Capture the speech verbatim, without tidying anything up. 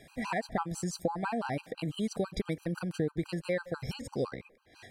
He has promises for my life, and He's going to make them come true because they are for His glory.